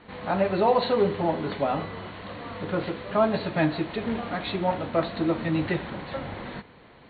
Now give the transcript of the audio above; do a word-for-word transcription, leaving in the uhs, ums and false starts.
And it was also important as well because the Kindness Offensive didn't actually want the bus to look any different.